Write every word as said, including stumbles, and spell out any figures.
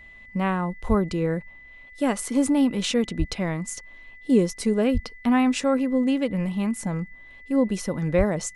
Now, poor dear, yes, his name is sure to be Terence. He is too late, and I am sure he will leave it in the hansom. He will be so embarrassed